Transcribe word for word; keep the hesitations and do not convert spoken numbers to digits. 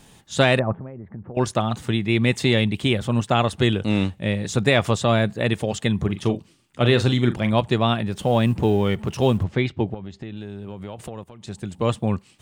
så er det automatisk en false start, fordi det er med til at indikere, så nu starter spillet. Mm. Øh, så derfor så er, er det forskellen på de to. Og det jeg så lige vil bringe op, det var, at jeg tror inde på, på tråden på Facebook, hvor vi, stillede, hvor vi opfordrer folk til at stille spørgsmål,